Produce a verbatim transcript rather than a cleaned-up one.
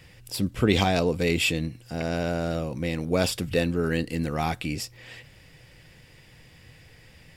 some pretty high elevation, uh, oh man, west of Denver in, in the Rockies.